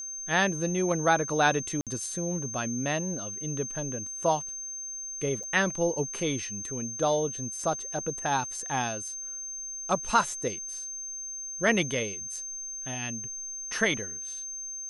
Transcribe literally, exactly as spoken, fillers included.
and the new and radical attitudes assumed by men of independent thought gave ample occasion to indulge in such epitaphs as apostates, renegades, and traitors.